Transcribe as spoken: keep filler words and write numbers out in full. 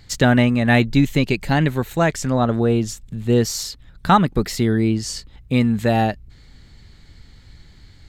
stunning, and I do think it kind of reflects in a lot of ways this comic book series in that